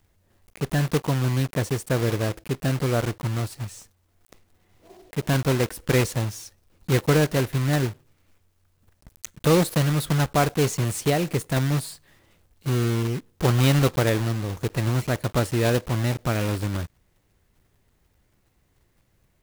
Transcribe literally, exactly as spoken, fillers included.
¿Qué tanto comunicas esta verdad? ¿Qué tanto la reconoces? ¿Qué tanto la expresas? Y acuérdate, al final, todos tenemos una parte esencial que estamos eh, poniendo para el mundo, que tenemos la capacidad de poner para los demás.